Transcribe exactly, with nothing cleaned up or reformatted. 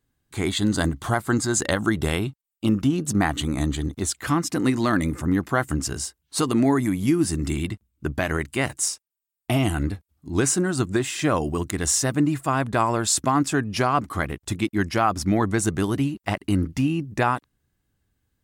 Locations and preferences every day? Indeed's matching engine is constantly learning from your preferences. So the more you use Indeed, the better it gets. And listeners of this show will get a seventy-five dollars sponsored job credit to get your jobs more visibility at Indeed dot com.